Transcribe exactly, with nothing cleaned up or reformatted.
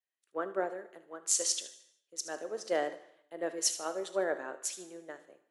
one brother and one sister. His mother was dead, and of his father's whereabouts he knew nothing.